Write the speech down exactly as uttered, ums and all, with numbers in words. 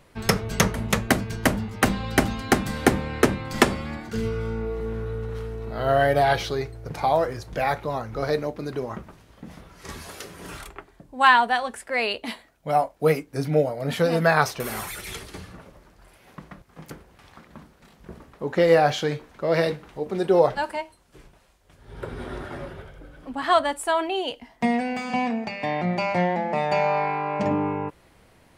All right, Ashley, the power is back on. Go ahead and open the door. Wow, that looks great. Well, wait, there's more. I want to show you the master now. Okay, Ashley, go ahead, open the door. Okay. Wow, that's so neat.